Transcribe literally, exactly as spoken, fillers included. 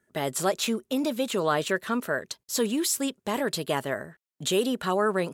Beds let you individualize your comfort so you sleep better together. J D Power ranked